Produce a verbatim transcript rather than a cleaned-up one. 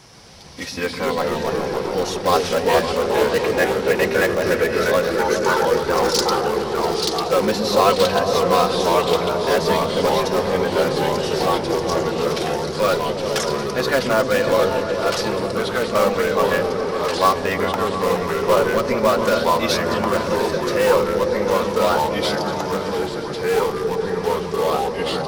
You see a kind of like little spots right here. They connect, they connect with everything. So Mississauga has spots. That's pretty much tell him it does. But this guy's not very hard. I've seen him. This guy's not very hard. A lot bigger. But one thing about the Eastern Timber is the tail. One thing about the Eastern Timber is the tail. One thing about the Eastern